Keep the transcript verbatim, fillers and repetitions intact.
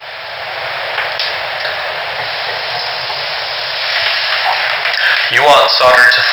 You want solder to